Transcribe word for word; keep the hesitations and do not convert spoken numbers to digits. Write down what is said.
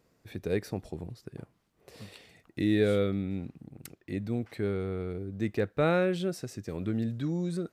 Fait à Aix-en-Provence d'ailleurs. Okay. Et, euh, et donc, euh, décapage, ça c'était en deux mille douze.